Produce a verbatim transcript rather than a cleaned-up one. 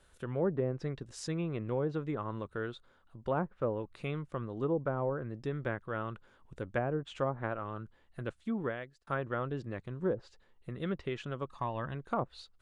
After more dancing to the singing and noise of the onlookers, a black fellow came from the little bower in the dim background with a battered straw hat on and a few rags tied round his neck and wrist, in imitation of a collar and cuffs.